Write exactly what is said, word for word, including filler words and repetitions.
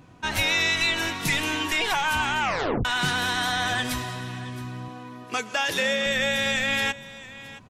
Magdalene